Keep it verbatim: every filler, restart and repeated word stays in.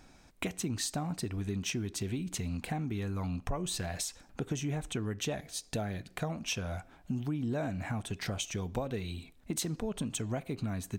Getting started with intuitive eating can be a long process because you have to reject diet culture and relearn how to trust your body. It's important to recognize the